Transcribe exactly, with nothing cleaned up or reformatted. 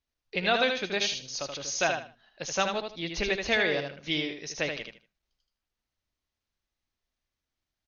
In other traditions such as Zen, a somewhat utilitarian view is taken.